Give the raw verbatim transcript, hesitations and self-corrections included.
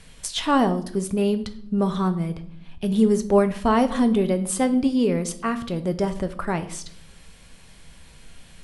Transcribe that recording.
This child was named Muhammad, and he was born five hundred seventy years after the death of Christ.